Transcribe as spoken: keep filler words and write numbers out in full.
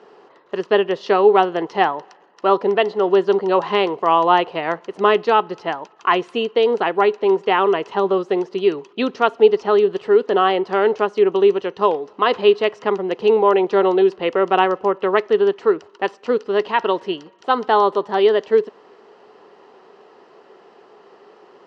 that it's better to show rather than tell. Well, conventional wisdom can go hang for all I care. It's my job to tell. I see things, I write things down, and I tell those things to you. You trust me to tell you the truth, and I, in turn, trust you to believe what you're told. My paychecks come from the King Morning Journal newspaper, but I report directly to the truth. That's truth with a capital T. Some fellows will tell you that truth...